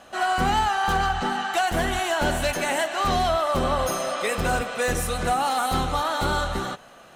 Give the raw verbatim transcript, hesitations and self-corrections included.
कन्हैया से कह दो कि दर पे सुदामा